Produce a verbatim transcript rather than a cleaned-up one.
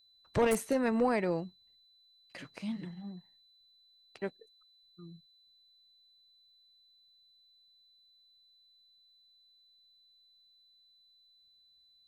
Por este me muero. Creo que no. Creo que no.